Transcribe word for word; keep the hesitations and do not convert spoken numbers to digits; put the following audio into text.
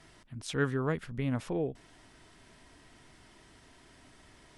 And serve you right for being a fool.